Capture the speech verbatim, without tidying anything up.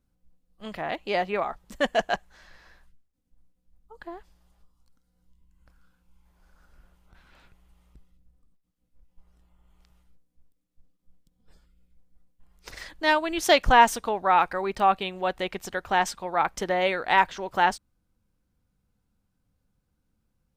Okay. Yeah, you are. Okay. Now, when you say classical rock, are we talking what they consider classical rock today or actual classical?